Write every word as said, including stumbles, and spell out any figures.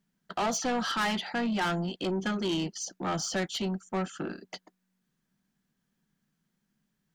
also hide her young in the leaves while searching for food.